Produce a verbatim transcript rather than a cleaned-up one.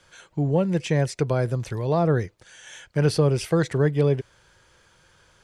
who won the chance to buy them through a lottery. Minnesota's first regulated